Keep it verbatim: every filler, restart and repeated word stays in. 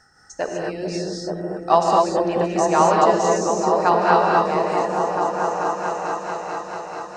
that we use. Also, we will need a physiologist to help out.